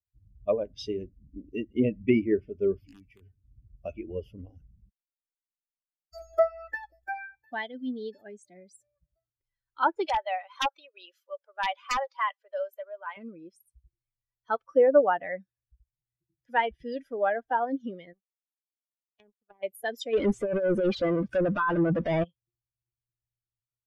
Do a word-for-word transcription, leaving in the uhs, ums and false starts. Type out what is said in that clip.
I like to see it, it, it be here for their future, like it was for mine. Why do we need oysters? Altogether, a healthy reef will provide habitat for those that rely on reefs, help clear the water, provide food for waterfowl and humans, and provide substrate and stabilization for the bottom of the bay.